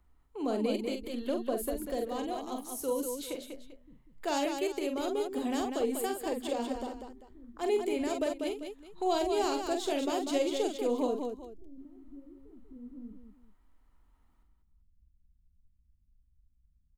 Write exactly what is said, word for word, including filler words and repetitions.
મને તે કિલ્લો પસંદ કરવાનો અફસોસ છે, કારણ કે તેમાં મેં ઘણા પૈસા ખર્ચ્યા હતા અને તેના બદલે હું અન્ય આકર્ષણમાં જઈ શક્યો હોત.